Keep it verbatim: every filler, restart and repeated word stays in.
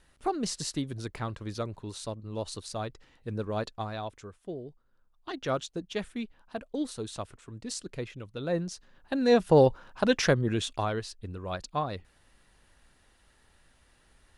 From Mister Stevens' account of his uncle's sudden loss of sight in the right eye after a fall, I judged that Geoffrey had also suffered from dislocation of the lens and therefore had a tremulous iris in the right eye.